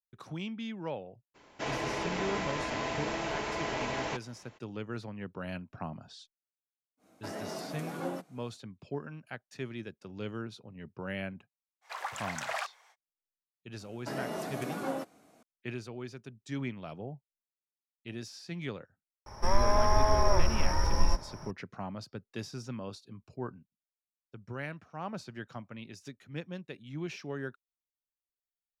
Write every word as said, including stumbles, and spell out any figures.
The queen bee role is the singular most important activity in your business that delivers on your brand promise. This is the single most important activity that delivers on your brand promise. It is always an activity. It is always at the doing level. It is singular. You are likely to do many activities that support your promise, but this is the most important. The brand promise of your company is the commitment that you assure your